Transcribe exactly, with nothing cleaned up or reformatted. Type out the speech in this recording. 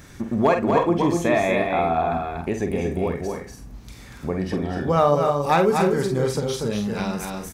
What What would you what say uh, is a gay voice? What did you learn? Well, I would say there's no such thing as